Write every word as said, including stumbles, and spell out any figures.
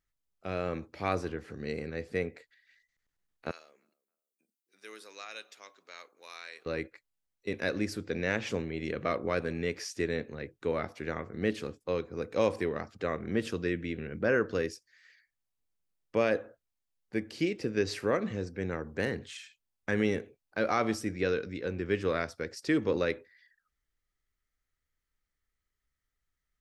um, positive for me, and I think um, there was a lot of talk about why, like, in, at least with the national media, about why the Knicks didn't like go after Donovan Mitchell. If, oh, like, oh, if they were after Donovan Mitchell, they'd be even in a better place. But the key to this run has been our bench. I mean, obviously the other the individual aspects too, but like